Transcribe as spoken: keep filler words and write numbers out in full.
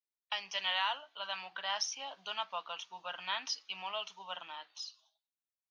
En general, la democràcia dóna poc als governants i molt als governats.